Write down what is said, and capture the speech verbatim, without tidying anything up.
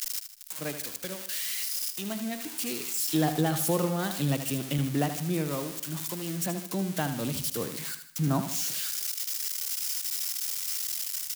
Correcto, pero imagínate que la, la forma en la que en Black Mirror nos comienzan contando la historia, ¿no?